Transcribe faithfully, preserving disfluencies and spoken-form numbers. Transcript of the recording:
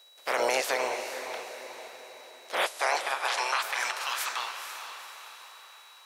Amazing.